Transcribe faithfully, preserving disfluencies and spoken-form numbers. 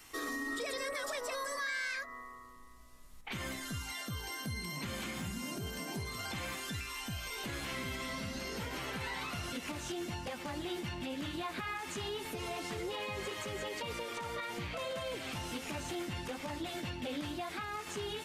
这次他会成功吗？一颗心有活力，美丽又好奇，四十年纪轻轻全身充满魅力。一颗心有活力，美丽又好奇。